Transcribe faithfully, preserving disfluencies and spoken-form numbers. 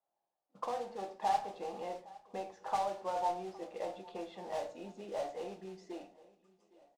According to its packaging, it makes college-level music education as easy as A B C.